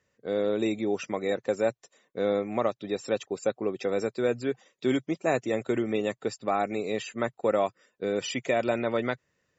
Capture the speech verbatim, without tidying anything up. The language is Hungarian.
légiós mag érkezett, maradt ugye Srećko Sekulović a vezetőedző. Tőlük mit lehet ilyen körülmények közt várni, és mekkora siker lenne, vagy meg